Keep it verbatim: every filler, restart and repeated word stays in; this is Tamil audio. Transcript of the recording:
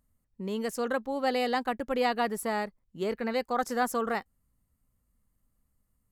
நீங்க சொல்ற பூ விலையெல்லாம் கட்டுப்படியாகாது சார். ஏற்கனவே குறைச்சு தான் சொல்றேன்.